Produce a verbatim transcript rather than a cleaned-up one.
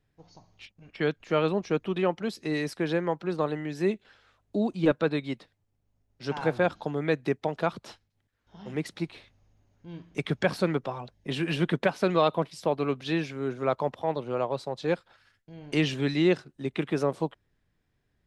pour cent. Tu, Mm. tu as, tu as raison, tu as tout dit en plus. Et ce que j'aime en plus dans les musées où il n'y a pas de guide, je Ah oui. préfère qu'on me mette des pancartes, on Ouais. m'explique Mm. et que personne me parle. Et je, je veux que personne me raconte l'histoire de l'objet, je veux, je veux la comprendre, je veux la ressentir Mm. et je veux lire les quelques infos